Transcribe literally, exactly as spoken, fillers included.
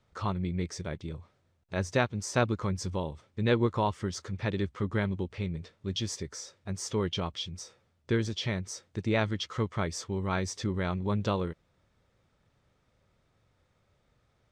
economy makes it ideal. As dApp and stablecoins evolve, the network offers competitive programmable payment, logistics, and storage options. There is a chance that the average C R O price will rise to around one dollar.